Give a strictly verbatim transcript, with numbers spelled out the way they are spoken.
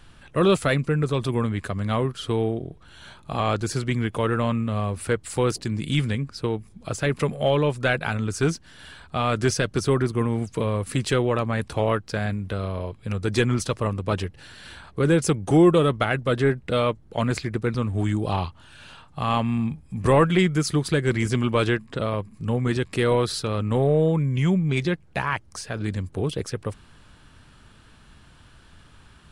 A lot of the fine print is also going to be coming out. So uh, this is being recorded on uh, February first in the evening. So aside from all of that analysis, uh, this episode is going to uh, feature what are my thoughts and uh, you know the general stuff around the budget. Whether it's a good or a bad budget, uh, honestly depends on who you are. Um, broadly, this looks like a reasonable budget. Uh, no major chaos. Uh, no new major tax has been imposed except of